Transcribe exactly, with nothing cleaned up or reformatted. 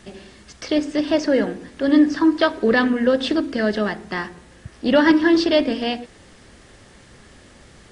스트레스 해소용 또는 성적 오락물로 취급되어져 왔다. 이러한 현실에 대해